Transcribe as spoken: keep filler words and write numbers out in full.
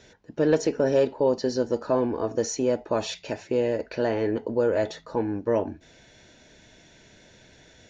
The political headquarters of the Com of the Sia Posh Kafir clan were at Combrom.